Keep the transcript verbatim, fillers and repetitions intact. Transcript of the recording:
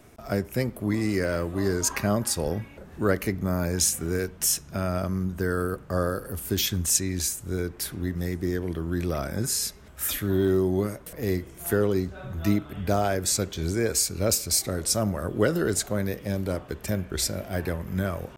I think we, uh, we as council recognize that um, there are efficiencies that we may be able to realize through a fairly deep dive such as this. It has to start somewhere. Whether it's going to end up at ten percent, I don't know.